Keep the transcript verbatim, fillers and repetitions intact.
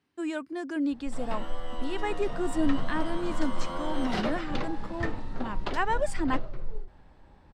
New York नोगोरनि गेजेराव बेबायदि गोजोन आरो निजोमथिखौ मोन्नो हागोनखौ माब्लाबाबो सानाखै।